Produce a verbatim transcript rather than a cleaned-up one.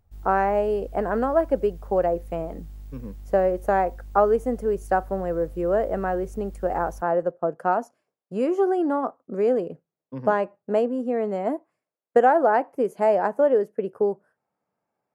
I, and I'm not like a big Corday fan. Mm-hmm. So it's like, I'll listen to his stuff when we review it. Am I listening to it outside of the podcast? Usually not really. Mm-hmm. Like maybe here and there. But I liked this. Hey, I thought it was pretty cool.